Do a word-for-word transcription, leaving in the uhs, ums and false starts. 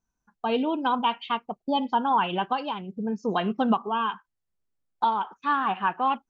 วัยรุ่นเนาะแบ็คแพ็คกับเพื่อนซะหน่อยแล้วก็อกอย่างหนึงคือมันสวยมีคนบอกว่าเออใช่ค่ะก็